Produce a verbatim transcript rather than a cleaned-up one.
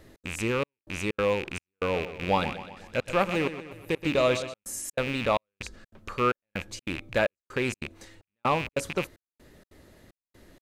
zero zero zero one. That's roughly fifty dollars, seventy dollars per N F T. That's crazy. Now, guess what the